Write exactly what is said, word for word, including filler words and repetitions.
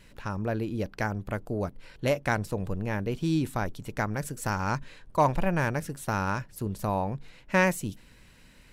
ถามรายละเอียดการประกวดและการส่งผลงานได้ที่ฝ่ายกิจกรรมนักศึกษากองพัฒนานักศึกษาศูนย์ สอง ห้า สี่